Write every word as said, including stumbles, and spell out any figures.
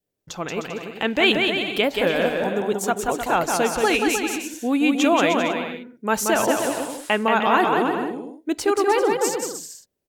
Tonic, Tonic. and B, B get, get her on the Wits Up podcast. podcast. So, so please, please, will you join, join myself, myself and my, and my idol, idol, Matilda Reynolds? Reynolds.